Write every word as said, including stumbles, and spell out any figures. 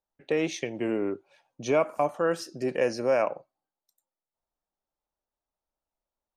reputation grew, job offers did as well.